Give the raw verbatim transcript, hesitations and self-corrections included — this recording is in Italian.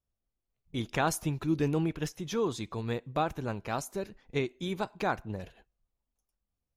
Il cast include nomi prestigiosi come Burt Lancaster e Ava Gardner.